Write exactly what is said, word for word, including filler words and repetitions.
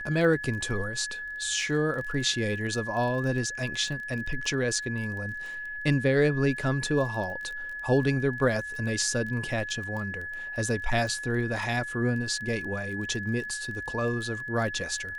American tourists, sure appreciators of all that is ancient and picturesque in England, invariably come to a halt, holding their breath in a sudden catch of wonder, as they pass through the half-ruinous gateway which admits to the close of Wrychester.